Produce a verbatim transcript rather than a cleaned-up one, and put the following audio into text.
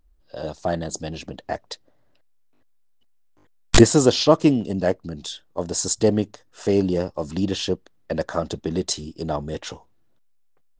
uh, Finance Management Act. This is a shocking indictment of the systemic failure of leadership and accountability in our metro.